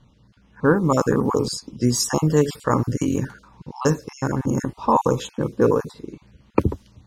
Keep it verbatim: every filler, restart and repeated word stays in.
Her mother was descended from the Lithuanian Polish nobility.